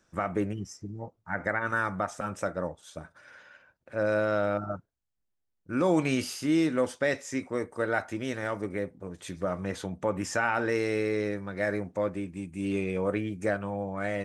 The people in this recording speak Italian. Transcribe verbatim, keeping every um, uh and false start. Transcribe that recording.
va benissimo, a grana abbastanza grossa. Eh, Lo unisci, lo spezzi que- quell'attimino, è ovvio che boh, ci va messo un po' di sale, magari un po' di, di- di origano, eh,